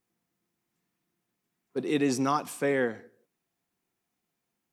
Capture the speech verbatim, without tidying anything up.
But it is not fair